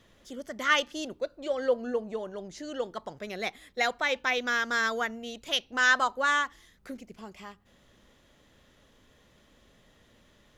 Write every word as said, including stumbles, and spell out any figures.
คิดว่าจะได้พี่หนูก็โยนลงลงโยนลงชื่อลงกระป๋องไปงั้นแหละแล้วไปไปมามาวันนี้เทคมาบอกว่าคุณกิติพรคะ